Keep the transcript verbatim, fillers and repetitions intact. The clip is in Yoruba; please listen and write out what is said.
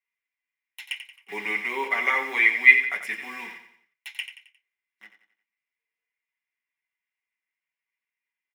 òdòdó aláwọ̀ ewé àti búlù.